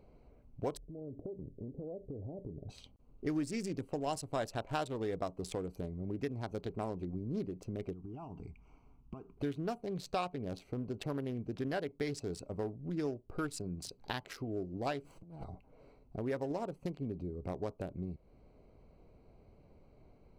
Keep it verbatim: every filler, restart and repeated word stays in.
What's more important, intellect or happiness? It was easy to philosophize haphazardly about this sort of thing when we didn't have the technology we needed to make it a reality. But there's nothing stopping us from determining the genetic basis of a real person's actual life now. And we have a lot of thinking to do about what that means.